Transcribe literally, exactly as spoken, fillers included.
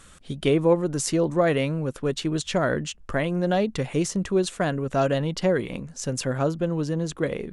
He gave over the sealed writing with which he was charged, praying the knight to hasten to his friend without any tarrying, since her husband was in his grave.